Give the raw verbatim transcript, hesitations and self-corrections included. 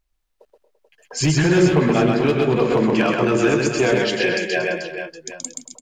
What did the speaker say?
Sie können vom Landwirt oder vom Gärtner selbst hergestellt werden.